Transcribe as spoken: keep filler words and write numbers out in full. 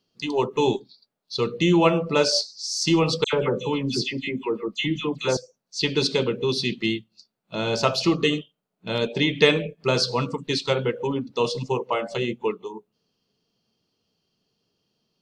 T O two. So T one plus C one square by two into C P equal to T two plus C two square by two C P. Uh, substituting uh, three ten plus one fifty square by two into one thousand four point five equal to